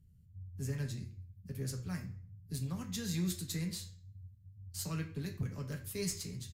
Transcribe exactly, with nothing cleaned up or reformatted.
this energy that we are supplying, is not just used to change solid to liquid or that phase change,